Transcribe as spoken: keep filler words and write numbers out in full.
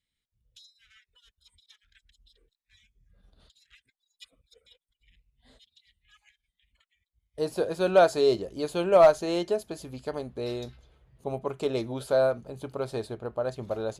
Eso, eso lo hace ella. Y eso lo hace ella específicamente como porque le gusta en su proceso de preparación para la